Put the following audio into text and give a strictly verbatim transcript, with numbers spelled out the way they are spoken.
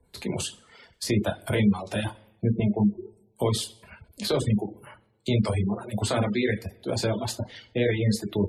tutkimus siitä rinnalta. Ja nyt niin kuin olisi, se olisi niin kuin intohimona niin kuin saada viritettyä sellaista eri instituutioita.